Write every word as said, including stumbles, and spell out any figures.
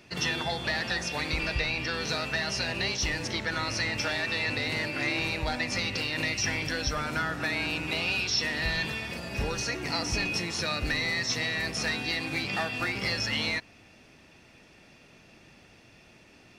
Hold back, explaining the dangers of vaccinations, keeping us in track and in pain, letting satanic strangers run our vain nation, forcing us into submission, saying we are free as in